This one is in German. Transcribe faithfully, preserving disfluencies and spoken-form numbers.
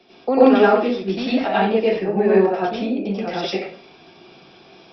Unglaublich, wie tief einige für Homöopathie in die Tasche